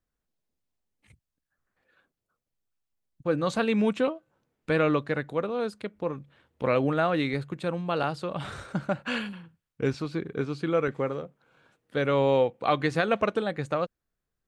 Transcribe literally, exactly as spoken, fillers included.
Pues no salí mucho, pero lo que recuerdo es que por, por algún lado llegué a escuchar un balazo. Eso sí, eso sí lo recuerdo. Pero aunque sea en la parte en la que estaba.